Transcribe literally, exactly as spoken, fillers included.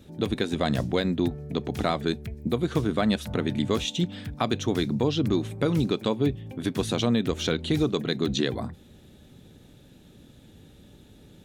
do wykazywania błędu, do poprawy, do wychowywania w sprawiedliwości, aby człowiek Boży był w pełni gotowy, wyposażony do wszelkiego dobrego dzieła.